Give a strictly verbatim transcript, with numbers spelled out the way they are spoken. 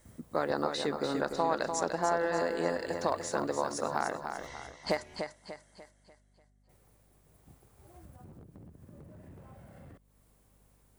början av tjugohundratalet. Så det här är ett tag sedan det var så här hett, hett, hett, hett.